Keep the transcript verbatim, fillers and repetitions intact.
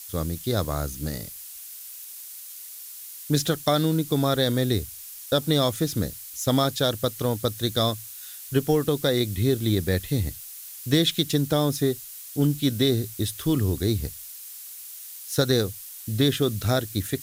سوامی کی آواز میں۔ مسٹر قانونی کمار ایم ایل اے اپنے آفس میں سماچار پتروں پترکاؤں رپورٹوں کا ایک ڈھیر لیے بیٹھے ہیں۔ دیش کی چنتاؤں سے ان کی دیہ استھول ہو گئی ہے۔ سدیو دیشودھار کی فکر